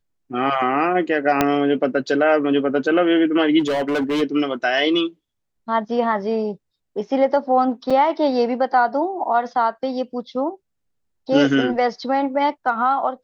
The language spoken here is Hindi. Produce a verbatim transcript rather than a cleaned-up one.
हाँ हाँ, क्या काम है? मुझे पता चला, मुझे पता चला अभी अभी तुम्हारी जॉब लग गई है, तुमने बताया ही नहीं। हाँ जी, हाँ जी। इसीलिए तो फोन किया है कि ये भी बता दूं और साथ में ये पूछूं कि हम्म हम्म। इन्वेस्टमेंट में कहाँ और